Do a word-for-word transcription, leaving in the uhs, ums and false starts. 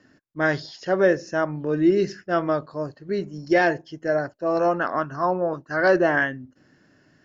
مکتب سمبولیسم و مکاتبی دیگر که طرفداران آنها معتقدند